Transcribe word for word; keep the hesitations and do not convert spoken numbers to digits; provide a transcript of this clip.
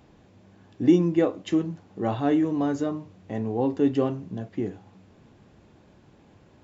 Ling Geok Choon Rahayu Mahzam and Walter John Napier